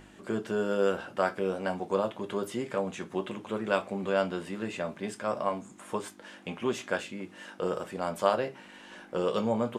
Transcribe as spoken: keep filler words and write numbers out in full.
Cât dacă ne-am bucurat cu toții că au început lucrările acum doi ani de zile și am prins că am fost incluși ca și uh, finanțare, uh, în momentul